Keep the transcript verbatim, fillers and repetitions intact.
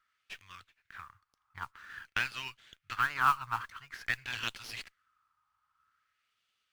Ich mag K. Ja. Also drei Jahre nach Kriegsende hatte sich